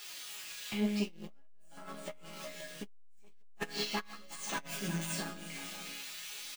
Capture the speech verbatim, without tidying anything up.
Empty words are vain. It starts in my stomach.